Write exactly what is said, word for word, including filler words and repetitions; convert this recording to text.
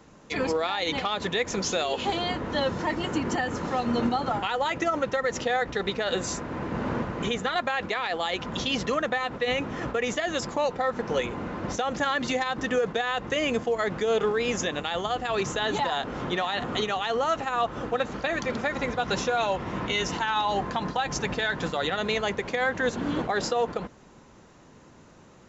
Right, he contradicts himself. He hid the pregnancy test from the mother. I like Dylan McDermott's character because he's not a bad guy. Like, he's doing a bad thing, but he says this quote perfectly. Sometimes you have to do a bad thing for a good reason, and I love how he says yeah. that. You know, I you know I love how one of the favorite things, favorite things about the show is how complex the characters are. You know what I mean? Like the characters mm-hmm. are so complex.